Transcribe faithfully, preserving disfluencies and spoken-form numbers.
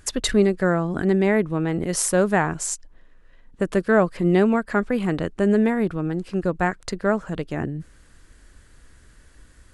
between a girl and a married woman is so vast that the girl can no more comprehend it than the married woman can go back to girlhood again.